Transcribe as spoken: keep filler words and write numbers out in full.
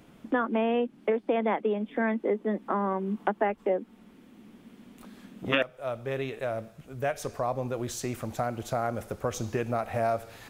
It's not made. They're saying that the insurance isn't um, effective. Yeah, uh, Betty, uh, that's a problem that we see from time to time. If the person did not have